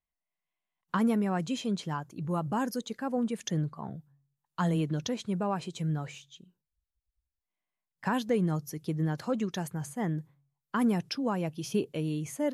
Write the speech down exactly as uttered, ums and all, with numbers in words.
Ania miała dziesięć lat i była bardzo ciekawą dziewczynką, ale jednocześnie bała się ciemności. Każdej nocy, kiedy nadchodził czas na sen, Ania czuła, jak jej serce